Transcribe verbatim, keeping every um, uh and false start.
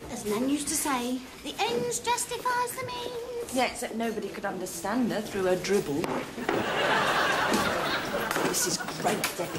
As Nan used to say, the ends justifies the means. Yeah, except nobody could understand her through her dribble. This is great, Debbie.